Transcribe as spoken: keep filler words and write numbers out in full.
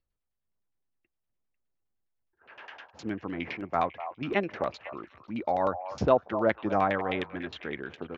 Some information about the Entrust Group. We are self-directed I R A administrators for the